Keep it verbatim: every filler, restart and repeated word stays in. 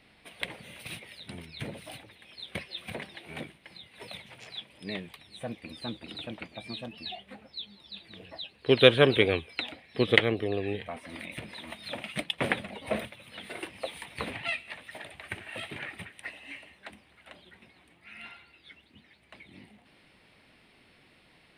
Nen samping samping samping pasang samping. Putar samping Am. Putar samping lumnya. Pasang ini.